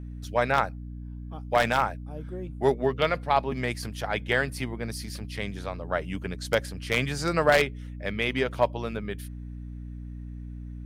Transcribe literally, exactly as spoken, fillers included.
Why not? Why not? I agree. We're we're gonna probably make some. Ch- I guarantee we're gonna see some changes on the right. You can expect some changes in the right, and maybe a couple in the midfield.